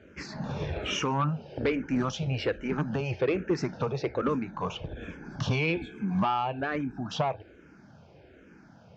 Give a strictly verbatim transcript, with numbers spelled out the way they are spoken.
Son veintidós iniciativas de diferentes sectores económicos que van a impulsar